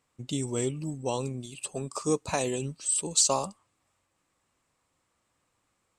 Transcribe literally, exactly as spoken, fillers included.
领地为鲁王李从珂派人所杀。